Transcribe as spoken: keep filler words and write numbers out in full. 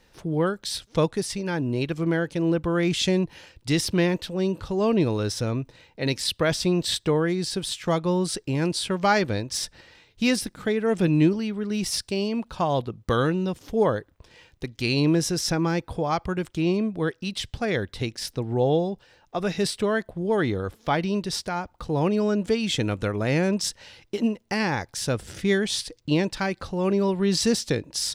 works focusing on Native American liberation, dismantling colonialism, and expressing stories of struggles and survivance. He is the creator of a newly released game called Burn the Fort. The game is a semi-cooperative game where each player takes the role of a historic warrior fighting to stop colonial invasion of their lands in acts of fierce anti-colonial resistance.